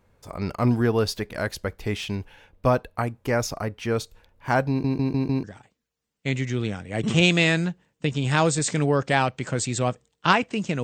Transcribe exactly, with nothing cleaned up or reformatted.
an unrealistic expectation, but I guess I just hadn't. Andrew Giuliani. I came in thinking, how is this going to work out? Because he's off. I think in a